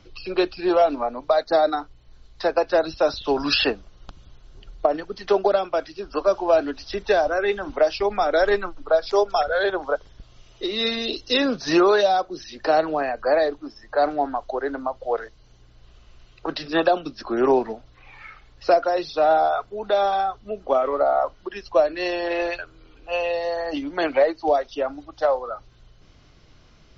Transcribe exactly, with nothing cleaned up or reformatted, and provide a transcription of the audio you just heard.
tinge tiri vanhu vanobatana takatarisa solution pane kuti tongoramba tichidzoka kuvanhu tichiti Harare ine mvura shoma, Harare ine mvura shoma, Harare ine mvura. Inziyo yakuzikanwa, yagara iri kuzikanwa makore nemakore kuti tine dambudziko iroro. Saka zvabuda mugwaro raburitswa ne, ne Human Rights Watch yamukutaura,